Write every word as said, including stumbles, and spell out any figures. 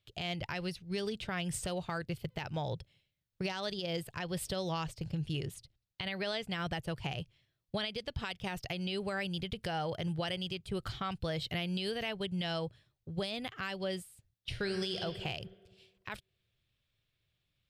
and I was really trying so hard to fit that mold. Reality is I was still lost and confused. And I realize now that's okay. When I did the podcast, I knew where I needed to go and what I needed to accomplish. And I knew that I would know when I was truly okay. After